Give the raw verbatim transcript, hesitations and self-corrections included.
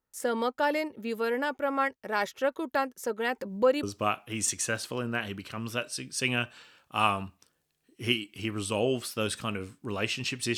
समकालीन विवरणाप्रमाण राष्ट्रकुटांत सगळ्यांत बरी. But he's successful in that. He becomes that singer. Um, he he resolves those kind of relationships